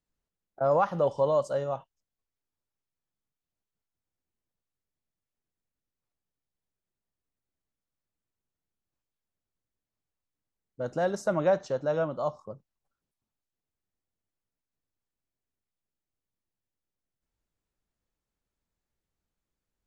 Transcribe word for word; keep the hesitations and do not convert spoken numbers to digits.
آه واحدة وخلاص، أي واحدة. هتلاقي لسه ما جاتش، هتلاقي جاي متأخر.